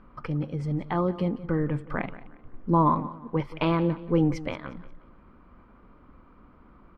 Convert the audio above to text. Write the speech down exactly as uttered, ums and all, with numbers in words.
Falcon is an elegant bird of prey, long, with an wingspan.